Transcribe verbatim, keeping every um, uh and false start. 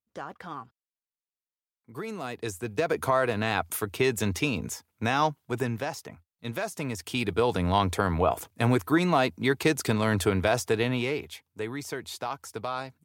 dot com. Greenlight is the debit card and app for kids and teens. Now, with investing. Investing is key to building long-term wealth. And with Greenlight, your kids can learn to invest at any age. They research stocks to buy,